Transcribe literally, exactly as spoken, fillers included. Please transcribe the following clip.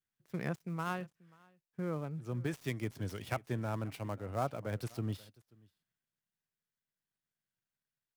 zum ersten Mal hören. So ein bisschen geht es mir so. Ich habe den Namen schon mal gehört, aber hättest du mich